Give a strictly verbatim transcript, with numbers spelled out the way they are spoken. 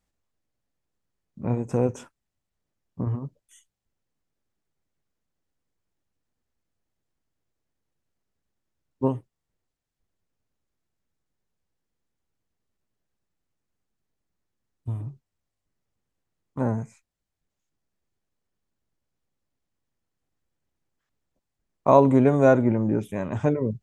Evet, evet. Hı hı. Bu. Hı hı. Evet. Al gülüm ver gülüm diyorsun yani. Öyle mi?